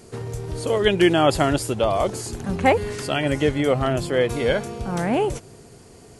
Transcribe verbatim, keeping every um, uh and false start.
So what we're going to do now is harness the dogs. Okay. So I'm going to give you a harness right here. All right.